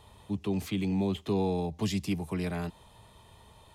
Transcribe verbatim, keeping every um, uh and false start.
avuto un feeling molto positivo con l'Iran.